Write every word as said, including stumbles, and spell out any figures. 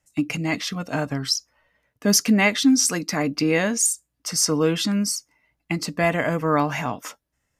and connection with others. Those connections lead to ideas, to solutions, and to better overall health.